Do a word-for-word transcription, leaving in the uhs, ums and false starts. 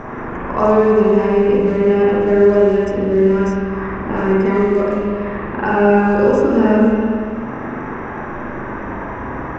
other than having internet, a very well lit and very nice uh, camera button. Uh, we also have